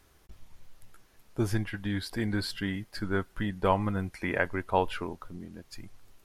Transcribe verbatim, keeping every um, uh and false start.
This introduced industry to the predominantly agricultural community.